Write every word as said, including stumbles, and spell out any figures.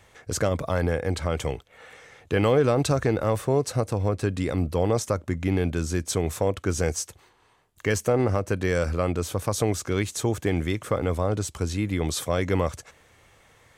Es gab eine Enthaltung. Der neue Landtag in Erfurt hatte heute die am Donnerstag beginnende Sitzung fortgesetzt. Gestern hatte der Landesverfassungsgerichtshof den Weg für eine Wahl des Präsidiums freigemacht.